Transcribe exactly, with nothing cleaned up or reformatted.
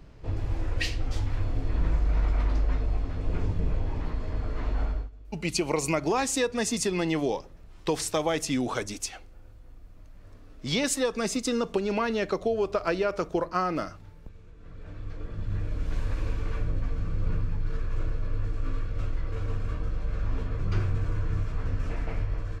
Вступите в разногласие относительно него, то вставайте и уходите. Если относительно понимания какого-то аята Корана